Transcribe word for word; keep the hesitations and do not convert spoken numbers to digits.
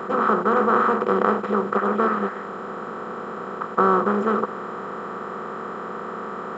محضرة بقى حاجة الأكل والكلام ده. اه بنزل